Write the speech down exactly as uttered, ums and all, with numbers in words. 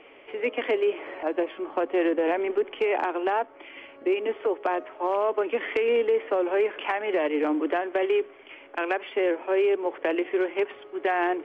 چیزی که خیلی ازشون خاطره دارم این بود که اغلب بین صحبت‌ها با اینکه خیلی سالهای کمی در ایران بودن ولی اغلب شعرهای مختلفی رو حفظ بودن